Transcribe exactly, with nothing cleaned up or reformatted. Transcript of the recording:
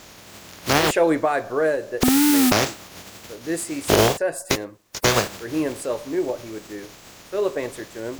Shall we buy bread that he may eat? But this he said to test him, for he himself knew what he would do. Philip answered to him,